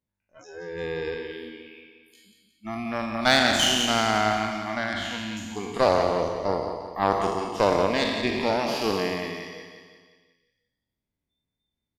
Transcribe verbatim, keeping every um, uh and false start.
eh, non, non, è nessuna, non è nessun controllo o autocontrollo né dei consoli